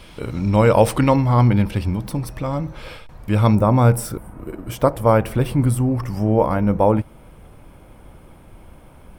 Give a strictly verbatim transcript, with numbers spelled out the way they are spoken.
neu aufgenommen haben in den Flächennutzungsplan. Wir haben damals stadtweit Flächen gesucht, wo eine bauliche